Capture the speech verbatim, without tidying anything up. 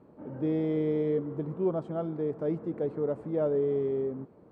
de, del Instituto Nacional de Estadística y Geografía de